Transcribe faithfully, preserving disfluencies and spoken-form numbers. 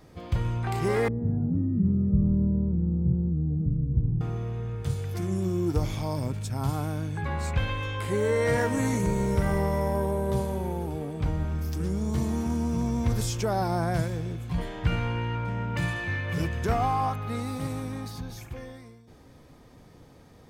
Through the hard times, carry on. Through the strife, the darkness is fading.